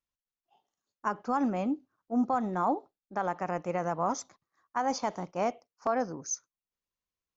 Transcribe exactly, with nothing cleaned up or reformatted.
Actualment, un pont nou, de la carretera de Bosc, ha deixat aquest fora d'ús.